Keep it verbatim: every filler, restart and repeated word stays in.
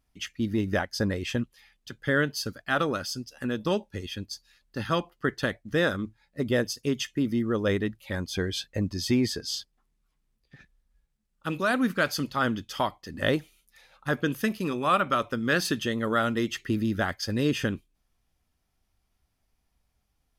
H P V vaccination to parents of adolescents and adult patients to help protect them against H P V-related cancers and diseases. I'm glad we've got some time to talk today. I've been thinking a lot about the messaging around H P V vaccination.